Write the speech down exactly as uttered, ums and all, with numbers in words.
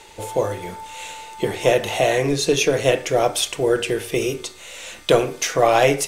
for you. Your head hangs as your head drops toward your feet. Don't try